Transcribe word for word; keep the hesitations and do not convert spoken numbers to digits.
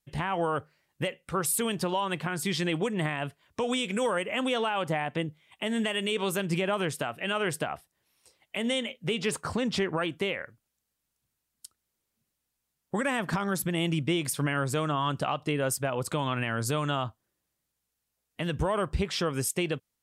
power that pursuant to law and the Constitution they wouldn't have, but we ignore it and we allow it to happen. And then that enables them to get other stuff and other stuff. And then they just clinch it right there. We're going to have Congressman Andy Biggs from Arizona on to update us about what's going on in Arizona and the broader picture of the state of